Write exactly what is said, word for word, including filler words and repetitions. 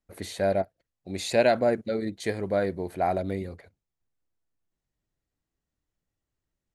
في الشارع، ومن الشارع بقى يبدأوا يتشهروا بقى، يبقوا في العالمية وكده.